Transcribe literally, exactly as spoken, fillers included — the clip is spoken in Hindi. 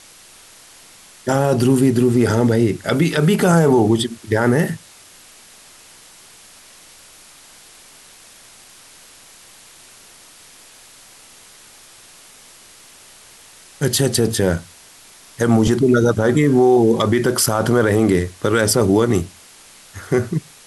हाँ, ध्रुवी ध्रुवी, हाँ भाई, अभी अभी कहाँ है वो, कुछ ध्यान है? अच्छा अच्छा अच्छा। यार मुझे तो लगा था कि वो अभी तक साथ में रहेंगे, पर ऐसा हुआ नहीं।